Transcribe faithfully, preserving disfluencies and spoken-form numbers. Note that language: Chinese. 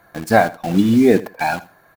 在同一乐团